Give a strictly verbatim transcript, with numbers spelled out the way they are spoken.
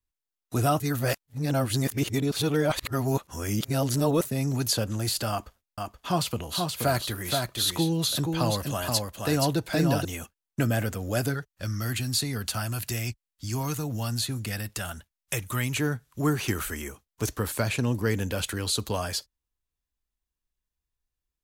Without your vetting and our we know a thing would suddenly stop. Up. Hospitals, Hospitals factories, factories, schools, and, schools power, and plants. power plants. They all depend they all on de- you. No matter the weather, emergency, or time of day, you're the ones who get it done. At Grainger, we're here for you with professional-grade industrial supplies.